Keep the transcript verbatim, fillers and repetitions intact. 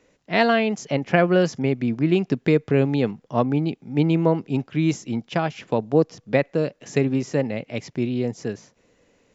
Airlines and travellers may be willing to pay premium or minimum increase in charge for both better service and experiences